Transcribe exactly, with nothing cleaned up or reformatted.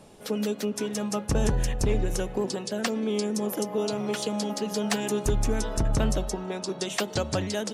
Funde com filha Mbappé, niggas acorrentaram-me, irmãos agora me chamam prisioneiro do trap. Canta comigo, deixa atrapalhado.